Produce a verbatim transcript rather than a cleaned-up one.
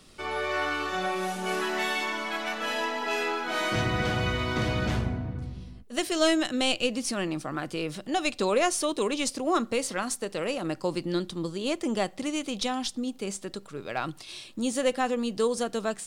Dhe fillojmë me edicionin informativ. Në Victoria sot u regjistruan pesë raste të reja me covid nineteen nga tridhjetë e gjashtë mijë teste të kryera. njëzet e katër mijë doza të vaksinë